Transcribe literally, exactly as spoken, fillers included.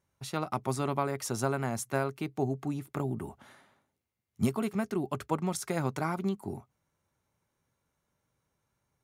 šel a pozoroval, jak se zelené stélky pohupují v proudu. Několik metrů od podmořského trávníku